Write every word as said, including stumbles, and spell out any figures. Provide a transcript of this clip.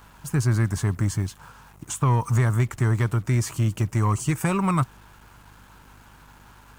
στη συζήτηση επίσης στο διαδίκτυο για το τι ισχύει και τι όχι. Θέλουμε να